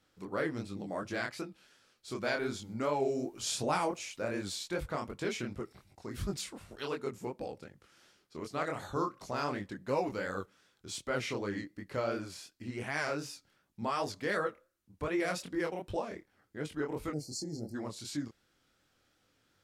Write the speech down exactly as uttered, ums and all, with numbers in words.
the Ravens and Lamar Jackson. So that is no slouch. That is stiff competition, but Cleveland's a really good football team. So it's not going to hurt Clowney to go there, especially because he has Myles Garrett, but he has to be able to play. He has to be able to finish the season if he wants to see the